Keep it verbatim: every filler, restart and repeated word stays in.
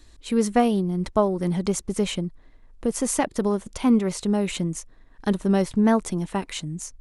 She was vain and bold in her disposition, but susceptible of the tenderest emotions and of the most melting affections.